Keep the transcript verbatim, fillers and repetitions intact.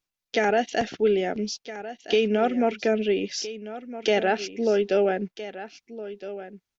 Gareth F Williams, Gareth Gaynor Morgan Rhys, Gerallt Lloyd Owen, Gerallt Lloyd Owen.